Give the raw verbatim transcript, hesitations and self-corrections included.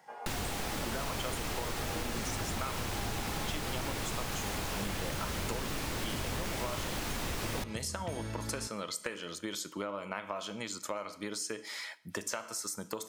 Голяма част от хората, които не съзнават, че няма достатъчно витамин Д, а той е много важен. Не само в процеса на растежа, разбира се, тогава е най-важен и затова, разбира се, децата с недостиг